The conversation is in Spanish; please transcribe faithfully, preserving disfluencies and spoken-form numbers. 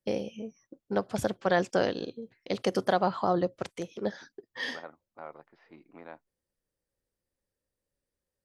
eh, no pasar por alto el, el que tu trabajo hable por ti, ¿no? Claro, la verdad que sí. Mira,